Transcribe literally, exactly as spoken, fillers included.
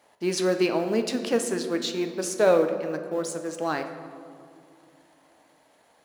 These were the only two kisses which he had bestowed in the course of his life.